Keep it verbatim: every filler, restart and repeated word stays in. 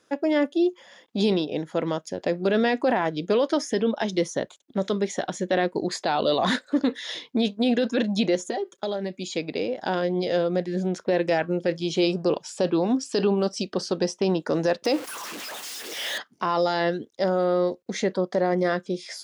jako nějaký jiný informace, tak budeme jako rádi. Bylo to sedm až deset. Na tom bych se asi teda jako ustálila. Nik, někdo tvrdí deset, ale nepíše kdy. A Madison Square Garden tvrdí, že jich bylo sedm. Sedm nocí po sobě stejný koncerty. Ale uh, už je to teda nějakých